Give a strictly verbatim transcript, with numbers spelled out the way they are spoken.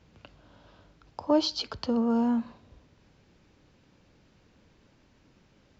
костик тв